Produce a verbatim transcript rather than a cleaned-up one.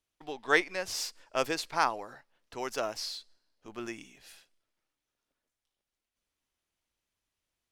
greatness of his power towards us who believe.